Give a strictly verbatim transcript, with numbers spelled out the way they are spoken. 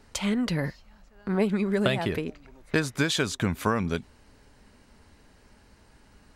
tender. It made me really Thank happy. You. His dishes confirm that